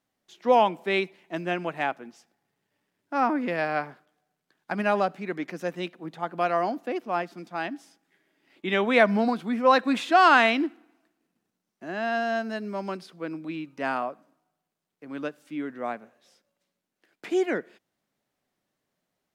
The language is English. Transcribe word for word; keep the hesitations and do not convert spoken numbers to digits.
strong faith, and then what happens? Oh, yeah. I mean, I love Peter because I think we talk about our own faith life sometimes. You know, we have moments we feel like we shine, and then moments when we doubt and we let fear drive us. Peter,